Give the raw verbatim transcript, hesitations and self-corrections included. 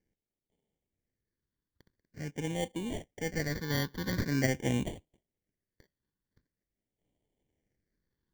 El primer pis té tres obertures en vertents.